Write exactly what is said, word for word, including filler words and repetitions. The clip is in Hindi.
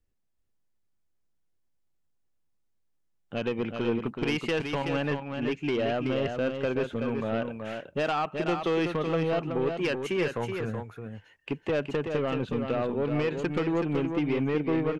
अरे बिल्कुल बिल्कुल, प्रीशियस सॉन्ग मैंने लिख लिया है, मैं सर्च करके सुनूंगा। यार आपकी तो चॉइस मतलब यार बहुत ही अच्छी है सॉन्ग्स में, कितने अच्छे अच्छे गाने सुनते हो आप, और मेरे से थोड़ी बहुत मिलती भी है। मेरे को भी